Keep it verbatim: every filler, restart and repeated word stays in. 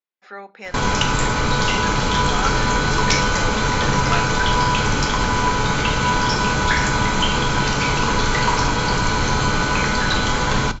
Afro-Pan.